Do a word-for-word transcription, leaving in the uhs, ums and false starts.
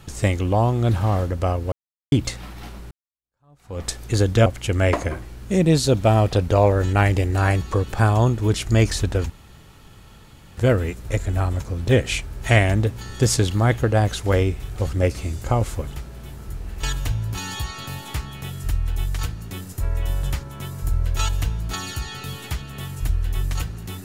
think long and hard about what to eat. Cowfoot is a dish of Jamaica. It is about a dollar ninety-nine per pound, which makes it a very economical dish. And this is Microdac's way of making cowfoot.